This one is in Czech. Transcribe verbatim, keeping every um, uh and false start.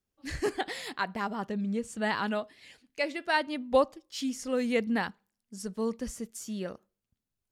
A dáváte mě své ano. Každopádně bod číslo jedna. Zvolte si cíl.